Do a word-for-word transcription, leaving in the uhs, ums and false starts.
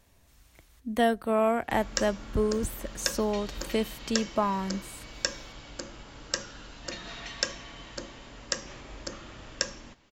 The girl at the booth sold fifty bonds.